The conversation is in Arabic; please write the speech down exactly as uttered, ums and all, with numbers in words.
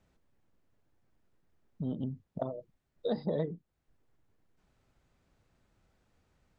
م- م. آه.